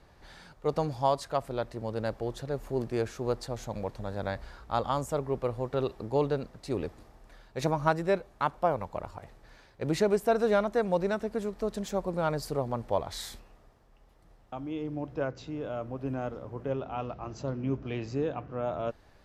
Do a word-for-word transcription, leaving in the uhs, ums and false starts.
প্রথম হজ কাফেলাটি মদিনায় পৌঁছালে ফুল দিয়ে শুভেচ্ছা ও সংবর্ধনা জানায় আল আনসার গ্রুপের হোটেল গোল্ডেন টিউলিপ। এসব হাজিদের আপ্যায়নও করা হয়। এ বিষয়ে বিস্তারিত জানাতে মদিনা থেকে যুক্ত হচ্ছেন সহকর্মী আনিসুর রহমান পলাশ। আমি এই মুহূর্তে আছি মদিনার হোটেল আল আনসার নিউ প্লেসে। আপনারা